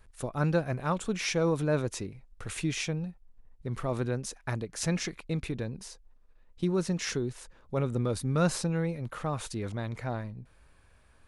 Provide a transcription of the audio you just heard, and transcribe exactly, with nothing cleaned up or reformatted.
for under an outward show of levity, profusion, improvidence, and eccentric impudence, he was in truth one of the most mercenary and crafty of mankind.